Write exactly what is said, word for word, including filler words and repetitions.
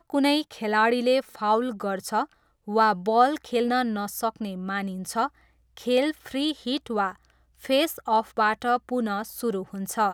कुनै खेलाडीले फाउल गर्छ वा बल खेल्न नसक्ने मानिन्छ, खेल फ्री हिट वा फेस अफबाट पुनः सुरु हुन्छ।